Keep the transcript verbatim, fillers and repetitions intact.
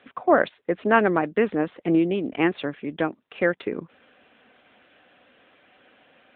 Of course, it's none of my business, and you needn't answer if you don't care to.